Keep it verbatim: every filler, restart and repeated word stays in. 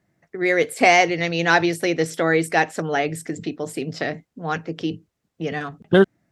rear its head. And I mean, obviously the story's got some legs because people seem to want to keep, you know. There's